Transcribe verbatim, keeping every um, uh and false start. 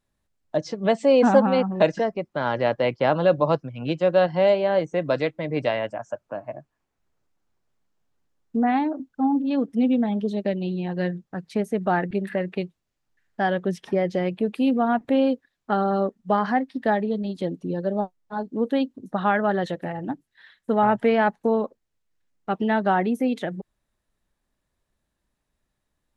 अच्छा, वैसे ये हाँ सब में हाँ हाँ। खर्चा कितना आ जाता है? क्या मतलब बहुत महंगी जगह है या इसे बजट में भी जाया जा सकता है? मैं कहूँगी ये उतनी भी महंगी जगह नहीं है, अगर अच्छे से बार्गिन करके सारा कुछ किया जाए, क्योंकि वहाँ पे आ, बाहर की गाड़ियाँ नहीं चलती। अगर वहाँ, वो तो एक पहाड़ वाला जगह है ना, तो वहाँ हाँ। पे आपको अपना गाड़ी से ही